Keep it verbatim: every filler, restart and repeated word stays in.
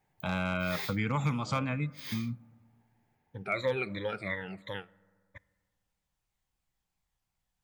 آه فبيروحوا المصانع دي. مم. كنت عايز اقول لك دلوقتي انا مقتنع